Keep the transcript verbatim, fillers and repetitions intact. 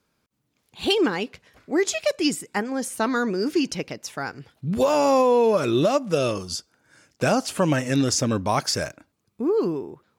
Hey, Mike, where'd you get these endless summer movie tickets from? Whoa, I love those. That's from my endless summer box set. Ooh,